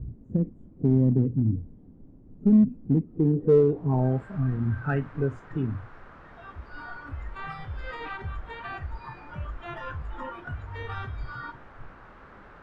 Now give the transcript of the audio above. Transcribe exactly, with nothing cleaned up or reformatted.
sechs vor der Ehe. Fünf Blickwinkel auf ein heikles Thema.